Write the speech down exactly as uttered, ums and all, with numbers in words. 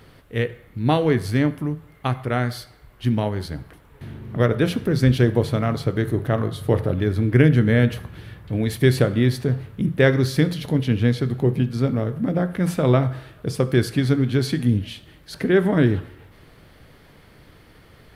É mau exemplo atrás de mau exemplo. Agora, deixa o presidente Jair Bolsonaro saber que o Carlos Fortaleza, um grande médico, um especialista, integra o Centro de Contingência do covid dezenove. Mandar cancelar essa pesquisa no dia seguinte. Escrevam aí.